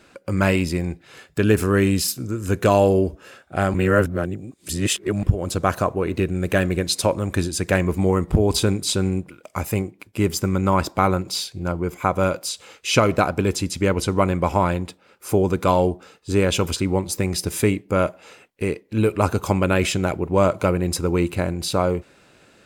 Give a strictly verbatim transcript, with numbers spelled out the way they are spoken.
amazing deliveries, the, the goal. Um, we were it's important to back up what he did in the game against Tottenham because it's a game of more importance, and I think gives them a nice balance. You know, with Havertz showed that ability to be able to run in behind for the goal. Ziyech obviously wants things to feet, but it looked like a combination that would work going into the weekend. So